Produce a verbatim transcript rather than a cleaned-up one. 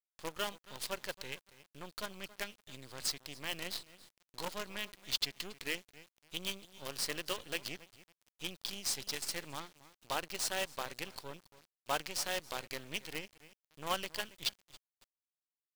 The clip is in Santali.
ᱯᱨᱳᱜᱨᱟᱢ ᱚᱯᱷᱟᱨ ᱠᱟᱛᱮ ᱱᱚᱝᱠᱟᱱ ᱢᱤᱫᱴᱟᱝ ᱤᱭᱩᱱᱤᱵᱷᱟᱨᱥᱤᱴᱤ ᱢᱮᱱᱮᱡ ᱜᱚᱵᱷᱚᱨᱢᱮᱱᱴ ᱤᱱᱥᱴᱤᱴᱤᱭᱩᱴ ᱨᱮ ᱤᱧᱤᱧ ᱚᱞ ᱥᱮᱞᱮᱫᱚᱜ ᱞᱟᱹᱜᱤᱫ ᱤᱧ ᱠᱤ ᱥᱮᱪᱮᱫ ᱥᱮᱨᱢᱟ ᱵᱟᱨᱜᱮᱥᱟᱭ ᱵᱟᱨᱜᱮᱞ ᱠᱷᱚᱱ ᱵᱟᱨᱜᱮᱥᱟᱭ ᱵᱟᱨᱜᱮᱞ ᱢᱤᱫ ᱨᱮ ᱱᱚᱣᱟ ᱞᱮᱠᱟᱱ